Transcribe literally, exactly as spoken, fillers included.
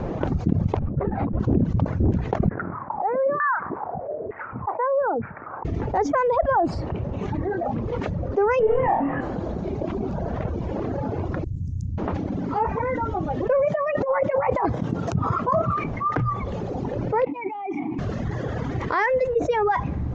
I just found the hippos. They're right here. I heard them. They're right there, right there, right there, right there. Oh my God. Right there, guys. I don't think you see them, but